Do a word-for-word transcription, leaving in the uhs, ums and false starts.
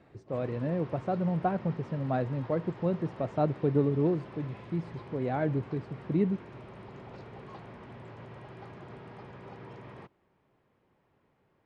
história, né? O passado não está acontecendo mais, não importa o quanto esse passado foi doloroso, foi difícil, foi árduo, foi sofrido.